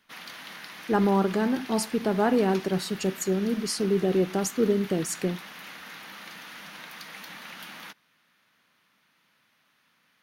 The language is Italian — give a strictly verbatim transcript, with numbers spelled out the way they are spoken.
La Morgan ospita varie altre associazioni di solidarietà studentesche.